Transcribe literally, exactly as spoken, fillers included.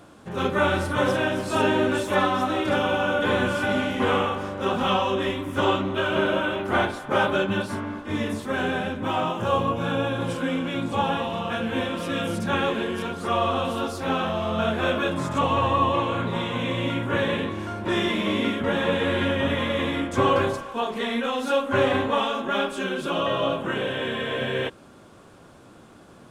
The grass presents and the sky, the howling thunder cracks ravenous its red mouth open, streaming wide, and lifts its talons across the sky. A heaven's torn, heave rain, heave rain, torrents, volcanoes of rain, wild raptures of rain.